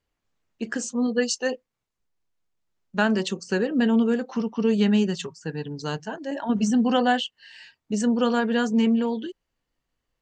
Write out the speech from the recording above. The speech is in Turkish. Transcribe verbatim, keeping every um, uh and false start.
Bir kısmını da işte ben de çok severim. Ben onu böyle kuru kuru yemeyi de çok severim zaten de. Ama bizim buralar bizim buralar biraz nemli olduğu